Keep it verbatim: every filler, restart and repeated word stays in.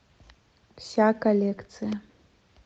вся коллекция